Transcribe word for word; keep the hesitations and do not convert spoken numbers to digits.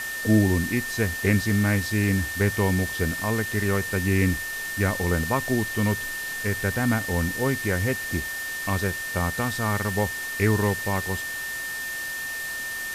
Kuulun itse ensimmäisiin vetoomuksen allekirjoittajiin ja olen vakuuttunut, että tämä on oikea hetki asettaa tasa-arvo Eurooppaa koskevaan